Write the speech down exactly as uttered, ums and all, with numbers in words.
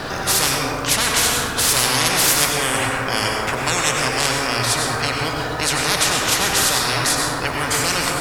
some church signs that were uh, promoted among uh, certain people. These are actual church signs that were in front of